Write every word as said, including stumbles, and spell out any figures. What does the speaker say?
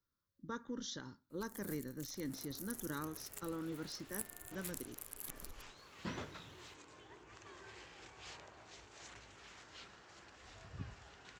Va cursar la carrera de Ciències Naturals a la Universitat de Madrid.